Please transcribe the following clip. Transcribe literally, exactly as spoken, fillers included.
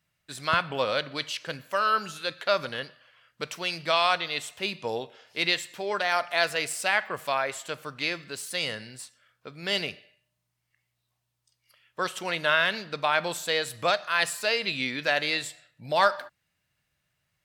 This is my blood, which confirms the covenant between God and his people. It is poured out as a sacrifice to forgive the sins of many. Verse twenty-nine, the Bible says, but I say to you, that is, Mark